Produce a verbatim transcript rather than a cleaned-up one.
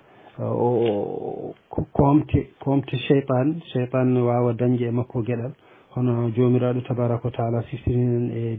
o komte komte shaytan shaytan wawa dañde e makko gueɗal hono jomiraɗo tabaraka wa taala siftirinen e